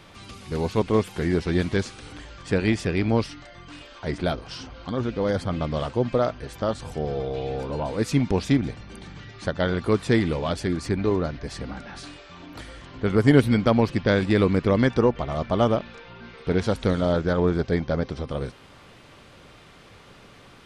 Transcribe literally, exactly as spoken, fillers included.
de vosotros, queridos oyentes, seguís, seguimos aislados. A no ser que vayas andando a la compra, estás jorobado. Es imposible sacar el coche y lo va a seguir siendo durante semanas. Los vecinos intentamos quitar el hielo metro a metro, palada a palada, pero esas toneladas de árboles de treinta metros a través